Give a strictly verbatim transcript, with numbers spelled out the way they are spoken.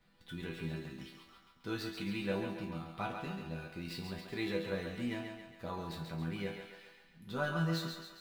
estuviera al final del disco. Entonces escribí la última parte, la que dice una estrella trae el día, Cabo de Santa María. Yo además de eso